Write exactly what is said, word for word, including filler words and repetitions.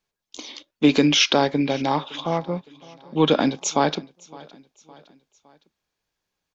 Wegen steigender Nachfrage wurde eine zweite